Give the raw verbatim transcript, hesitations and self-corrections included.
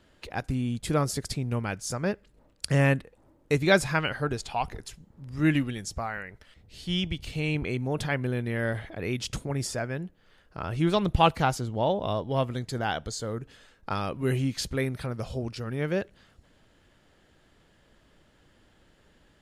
at the two thousand sixteen Nomad Summit. And if you guys haven't heard his talk, it's really, really inspiring. He became a multimillionaire at age twenty-seven. Uh, he was on the podcast as well. Uh, we'll have a link to that episode uh, where he explained kind of the whole journey of it.